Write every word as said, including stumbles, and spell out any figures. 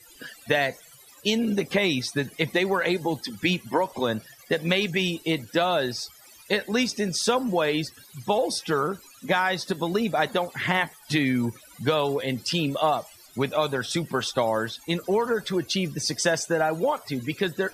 that in the case that if they were able to beat Brooklyn, that maybe it does, at least in some ways, bolster guys to believe I don't have to go and team up with other superstars in order to achieve the success that I want to, because there